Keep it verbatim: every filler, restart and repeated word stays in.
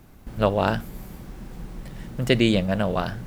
เหรอวะมันจะดีอย่างนั้นเหรอวะ